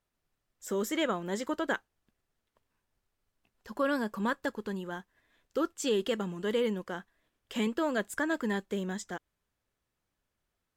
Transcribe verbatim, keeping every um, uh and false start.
そうすれば同じことだ。ところが困ったことには、どっちへ行けば戻れるのか、見当がつかなくなっていました。